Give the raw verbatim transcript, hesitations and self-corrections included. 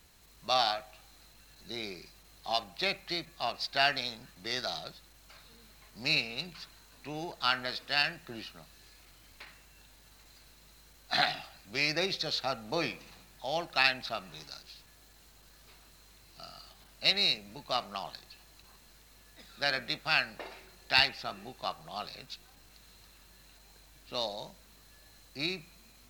But the objective of studying Vedas means to understand Krishna. Vedaischa sadvai, all kinds of Vedas. Uh, any book of knowledge. There are different types of book of knowledge. So, if